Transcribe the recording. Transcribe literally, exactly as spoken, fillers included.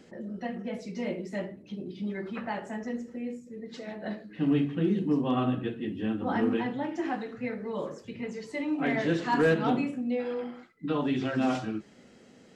Yes, you did. You said, can, can you repeat that sentence, please, through the chair? The... Can we please move on and get the agenda well, moving? I'd like to have the clear rules because you're sitting here passing all these new... No, these are not new.